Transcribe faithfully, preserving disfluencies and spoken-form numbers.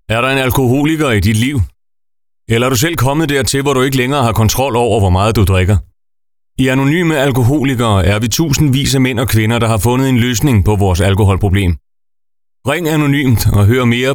Er der en alkoholiker i dit liv? Eller er du selv kommet dertil, hvor du ikke længere har kontrol over, hvor meget du drikker? I Anonyme Alkoholikere er vi tusindvis af mænd og kvinder, der har fundet en løsning på vores alkoholproblem. Ring anonymt og hør mere